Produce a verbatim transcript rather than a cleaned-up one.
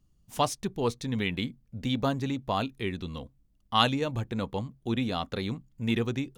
first പോസ്റ്റിന് വേണ്ടി ദീപാഞ്ജലി പാൽ എഴുതുന്നു, ആലിയ ഭട്ടിനൊപ്പം ഒരു യാത്രയും നിരവധി